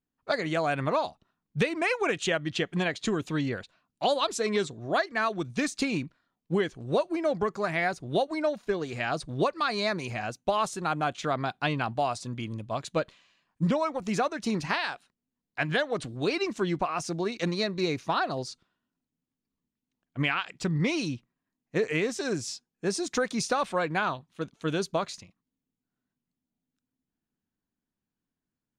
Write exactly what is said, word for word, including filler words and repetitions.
I'm not going to yell at them at all. They may win a championship in the next two or three years. All I'm saying is right now with this team, with what we know Brooklyn has, what we know Philly has, what Miami has, Boston, I'm not sure I'm not, I'm not Boston beating the Bucks, but knowing what these other teams have, and then what's waiting for you possibly in the N B A Finals, I mean, I, to me, it, this is this is tricky stuff right now for, for this Bucks team.